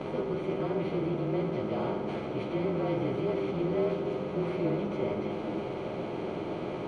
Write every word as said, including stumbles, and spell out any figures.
ozeanische Sedimente dar, die stellenweise sehr viele Ophiolithe enthalten.